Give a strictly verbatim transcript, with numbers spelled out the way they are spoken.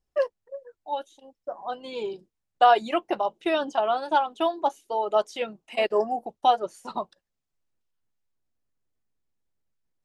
어, 진짜. 아니, 나 이렇게 맛 표현 잘하는 사람 처음 봤어. 나 지금 배 너무 고파졌어.